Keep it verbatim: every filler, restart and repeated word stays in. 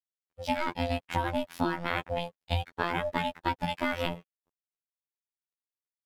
यह electronic format में एक पारंपरिक पत्रिका है।